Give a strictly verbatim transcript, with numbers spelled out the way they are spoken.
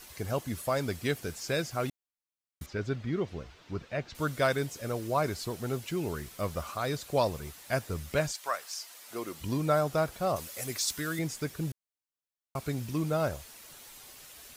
can help you find the gift that says how you says it beautifully, with expert guidance and a wide assortment of jewelry of the highest quality at the best price. Go to Blue Nile dot com and experience the convenience of shopping Blue Nile.